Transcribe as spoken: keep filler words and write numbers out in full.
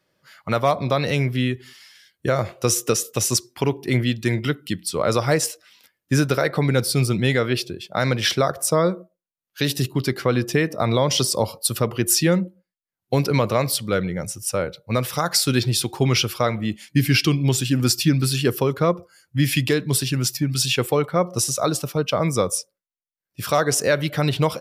und erwarten dann irgendwie, ja, dass, dass, dass das Produkt irgendwie den Glück gibt. So. Also heißt, diese drei Kombinationen sind mega wichtig. Einmal die Schlagzahl, richtig gute Qualität, an Launches auch zu fabrizieren und immer dran zu bleiben die ganze Zeit. Und dann fragst du dich nicht so komische Fragen wie, wie viele Stunden muss ich investieren, bis ich Erfolg habe? Wie viel Geld muss ich investieren, bis ich Erfolg habe? Das ist alles der falsche Ansatz. Die Frage ist eher, wie kann ich noch